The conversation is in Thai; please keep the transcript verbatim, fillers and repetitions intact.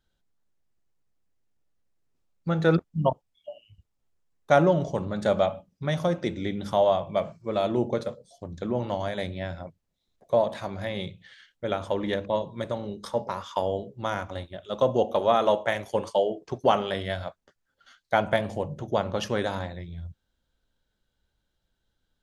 มันจะลูบเนาะการล่วงขนมันจะแบบไม่ค่อยติดลิ้นเขาอ่ะแบบเวลาลูบก็จะขนจะร่วงน้อยอะไรเงี้ยครับก็ทำให้เวลาเขาเลียก็ไม่ต้องเข้าปากเขามากอะไรเงี้ยแล้วก็บวกกับว่าเราแปรงขนเขาทุกวันอะไรเงี้ยครับการแปรงขนทุกวันก็ช่วยได้อะไรเงี้ยครับ